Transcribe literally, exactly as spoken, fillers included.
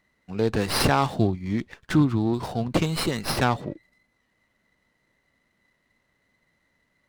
种类的虾虎鱼，诸如红天线虾虎。